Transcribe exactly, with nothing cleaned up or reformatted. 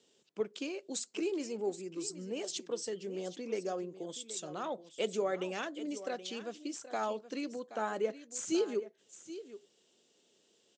Porque os crimes envolvidos neste procedimento ilegal e inconstitucional é de ordem administrativa, fiscal, tributária, civil.